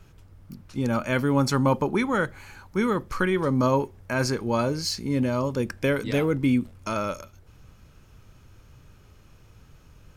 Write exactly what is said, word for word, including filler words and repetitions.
you know, everyone's remote, but we were we were pretty remote as it was, you know, like there yeah. there would be uh